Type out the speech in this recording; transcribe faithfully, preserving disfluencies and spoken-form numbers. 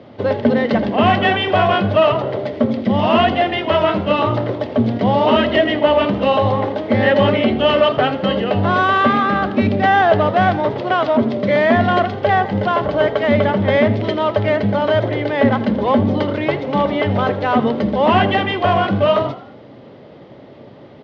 Oye mi guaguancó, oye mi guaguancó, oye mi guaguancó, qué bonito lo canto yo. Aquí queda demostrado que la orquesta Sequeira es una orquesta de primera con su ritmo bien marcado. Oye mi guaguancó.